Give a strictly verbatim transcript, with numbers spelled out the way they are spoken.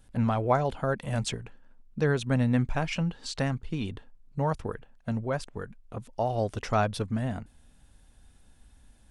and my wild heart answered, "There has been an impassioned stampede, northward and westward, of all the tribes of man."